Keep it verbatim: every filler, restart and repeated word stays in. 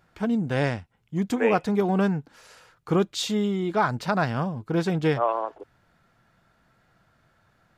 편인데 유튜브 네. 같은 경우는 그렇지가 않잖아요. 그래서 이제 아,